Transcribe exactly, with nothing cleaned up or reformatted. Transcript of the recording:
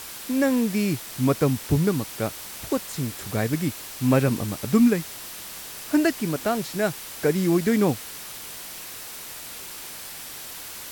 ꯅꯪꯗꯤ ꯃꯇꯝ ꯄꯨꯝꯅꯃꯛꯇ ꯄꯣꯠꯁꯤꯡ ꯊꯨꯒꯥꯏꯕꯒꯤ ꯃꯔꯝ ꯑꯃ ꯑꯗꯨꯝ ꯂꯩ꯫ ꯍꯟꯗꯛꯀꯤ ꯃꯇꯥꯡꯁꯤꯅ ꯀꯔꯤ ꯑꯣꯏꯗꯣꯏꯅꯣ?